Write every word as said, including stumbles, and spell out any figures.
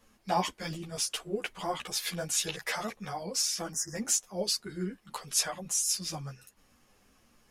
Nach Berliners Tod brach das finanzielle Kartenhaus seines längst ausgehöhlten Konzerns zusammen.